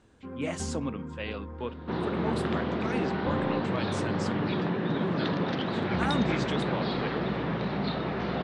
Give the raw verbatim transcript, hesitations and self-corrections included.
Yes, some of them failed, but for the most part, the guy is working on trying to send somebody to the moon, and he's just bought Twitter.